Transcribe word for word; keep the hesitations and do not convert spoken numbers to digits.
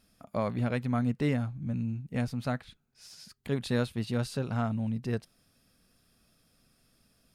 og vi har rigtig mange idéer, men ja, som sagt, skriv til os, hvis I også selv har nogle idéer.